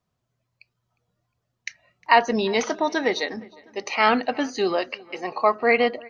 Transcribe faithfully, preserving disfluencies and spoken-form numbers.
As a municipal division, the Town of Buzuluk is incorporated